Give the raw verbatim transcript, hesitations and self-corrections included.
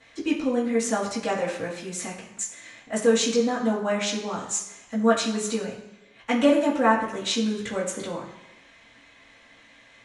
to be pulling herself together for a few seconds, as though she did not know where she was and what she was doing, and getting up rapidly, she moved towards the door.